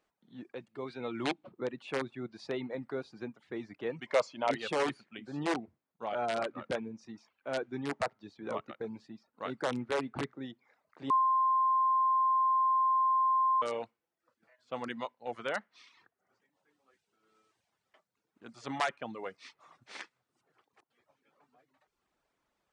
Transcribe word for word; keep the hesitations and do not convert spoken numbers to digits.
you, it goes in a loop where it shows you the same ncurses interface again. Because you now you have shows the new right, uh, right, dependencies, uh, the new packages without right, dependencies. Right. You can very quickly clean. So, somebody over there? Yeah, there's a mic on the way.